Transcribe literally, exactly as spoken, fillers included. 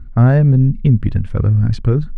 I am an impudent fellow, I suppose.